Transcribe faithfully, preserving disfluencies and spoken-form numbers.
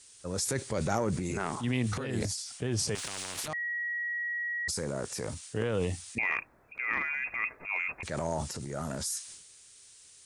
realistic, but that would be. No. You mean Biz? Biz say Tomo. No, say that too. Really? At all, to be honest.